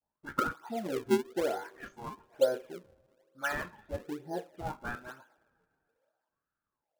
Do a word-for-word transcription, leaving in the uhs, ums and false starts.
Kennedy search for treasure meant that he had to abandon